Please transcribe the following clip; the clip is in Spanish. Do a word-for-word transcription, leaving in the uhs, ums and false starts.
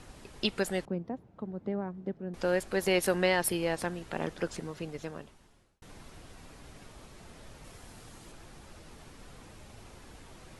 Y pues me cuentas cómo te va. De pronto después de eso me das ideas a mí para el próximo fin de semana.